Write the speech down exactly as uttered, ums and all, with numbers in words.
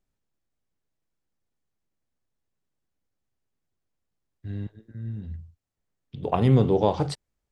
음. 너- 아니면 너가 하체